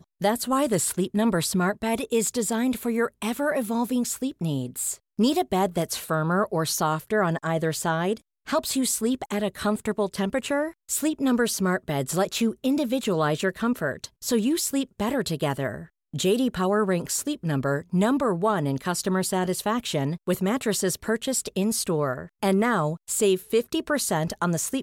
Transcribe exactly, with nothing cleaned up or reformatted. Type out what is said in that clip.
That's why the Sleep Number Smart Bed is designed for your ever-evolving sleep needs. Need a bed that's firmer or softer on either side? Helps you sleep at a comfortable temperature? Sleep Number Smart Beds let you individualize your comfort, so you sleep better together. J D Power ranks Sleep Number number one in customer satisfaction with mattresses purchased in-store. And now, save fifty percent on the Sleep